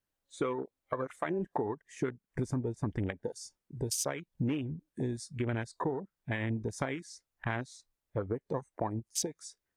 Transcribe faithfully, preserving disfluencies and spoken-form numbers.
So our final code should resemble something like this. The site name is given as core and the size has a width of zero point six